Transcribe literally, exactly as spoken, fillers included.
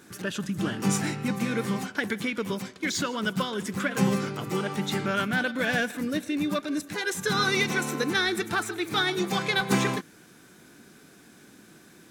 Specialty blends. You're beautiful, hyper capable. You're so on the ball, it's incredible. I wanna pitch you, but I'm out of breath from lifting you up on this pedestal. You're dressed to the nines, impossibly fine. You walking, I wish you.